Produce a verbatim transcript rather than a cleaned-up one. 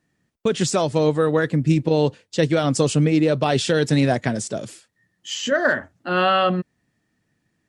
put yourself over? Where can people check you out on social media, buy shirts, any of that kind of stuff? Sure. Um,